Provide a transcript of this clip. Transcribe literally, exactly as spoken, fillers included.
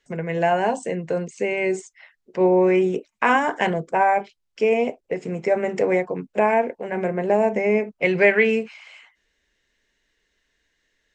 mermeladas, entonces voy a anotar que definitivamente voy a comprar una mermelada de el berry